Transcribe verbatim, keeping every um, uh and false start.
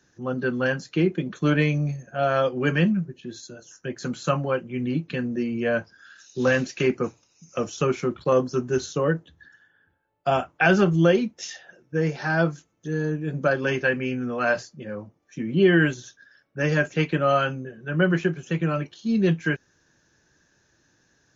London landscape, including uh, women, which is uh, makes them somewhat unique in the uh, landscape of, of social clubs of this sort. Uh, as of late, they have, uh, and by late I mean in the last you know few years, they have taken on, their membership has taken on a keen interest